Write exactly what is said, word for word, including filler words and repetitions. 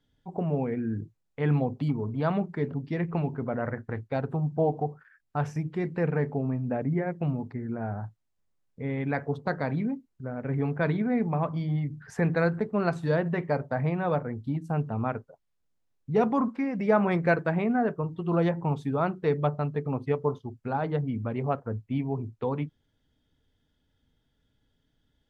como el, el motivo. Digamos que tú quieres como que para refrescarte un poco, así que te recomendaría como que la, eh, la costa Caribe, la región Caribe, más- y centrarte con las ciudades de Cartagena, Barranquilla y Santa Marta. Ya porque, digamos, en Cartagena, de pronto tú lo hayas conocido antes, es bastante conocida por sus playas y varios atractivos históricos